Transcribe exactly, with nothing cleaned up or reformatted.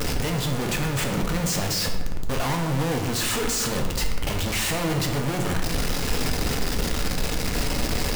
Then he returned for the princess, but on the way his foot slipped, and he fell into the river.